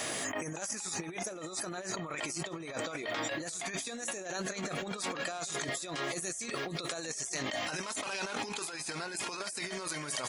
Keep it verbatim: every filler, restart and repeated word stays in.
Tendrás que suscribirte a los dos canales como requisito obligatorio. Las suscripciones te darán treinta puntos por cada suscripción, es decir, un total de sesenta. Además, para ganar puntos adicionales podrás seguirnos en nuestra